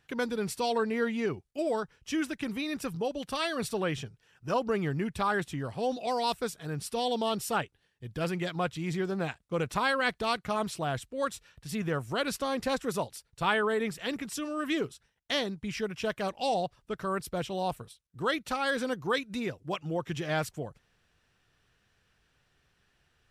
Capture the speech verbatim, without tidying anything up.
Recommended installer near you, or choose the convenience of mobile tire installation. They'll bring your new tires to your home or office and install them on site. It doesn't get much easier than that. Go to Tire Rack dot com slash sports to see their Vredestein test results, tire ratings, and consumer reviews. And be sure to check out all the current special offers. Great tires and a great deal. What more could you ask for?